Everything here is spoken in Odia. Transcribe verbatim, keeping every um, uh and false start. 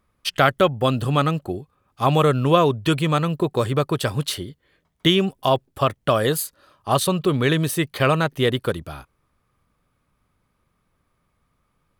ଷ୍ଟାର୍ଟଅପ୍ ବନ୍ଧୁମାନଙ୍କୁ ଆମର ନୂଆ ଉଦ୍ୟୋଗୀମାନଙ୍କୁ କହିବାକୁ ଚାହୁଁଛି, ଟିମ୍ ଅପ୍ ଫର୍ ଟଏଜ୍, ଆସନ୍ତୁ ମିଳିମିଶି ଖେଳନା ତିଆରି କରିବା ।